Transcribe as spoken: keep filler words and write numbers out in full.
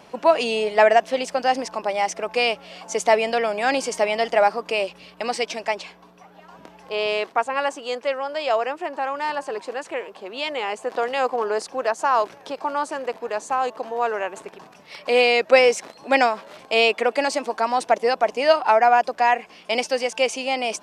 Y la verdad feliz con todas mis compañeras, creo que se está viendo la unión y se está viendo el trabajo que hemos hecho en cancha. Eh, pasan a la siguiente ronda y ahora enfrentar a una de las selecciones que, que viene a este torneo, como lo es Curazao. ¿Qué conocen de Curazao y cómo valorar este equipo? Eh, pues bueno, eh, creo que nos enfocamos partido a partido. Ahora va a tocar en estos días que siguen